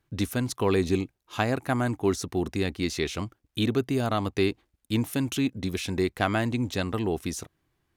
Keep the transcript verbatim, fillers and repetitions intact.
Defence കോളേജിൽ higher command course പൂർത്തിയാക്കിയ ശേഷം ഇരുപത്തിയാറാമത്തെ ഇൻഫൻട്രി ഡിവിഷന്റെ കമാൻഡിംഗ് ജനറൽ ഓഫീസർ.